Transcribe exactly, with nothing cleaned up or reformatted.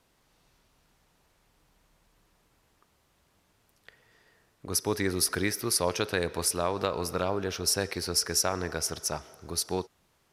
Gospod Jezus Kristus, Oče te je poslal, da ozdravljaš vse, ki so skesanega srca. Gospod,